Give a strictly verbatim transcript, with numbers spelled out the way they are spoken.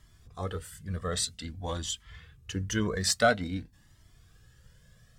out of university was to do a study